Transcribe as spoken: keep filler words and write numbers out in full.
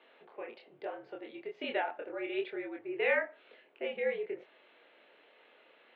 quite done so that you could see that, but the right atria would be there. Okay, here you can